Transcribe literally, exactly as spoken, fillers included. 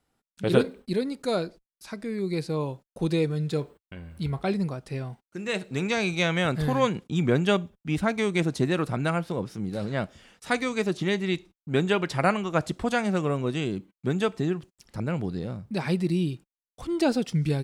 이러, 이러니까 사교육에서 고대 면접이 음. 막 깔리는 것 같아요. 근데 냉정하게 얘기하면 네. 토론 이 면접이 사교육에서 제대로 담당할 수가 없습니다. 그냥 사교육에서 지네들이 면접을 잘하는 것 같이 포장해서 그런 거지 면접 제대로 담당을 못해요. 근데 아이들이 혼자서 준비하기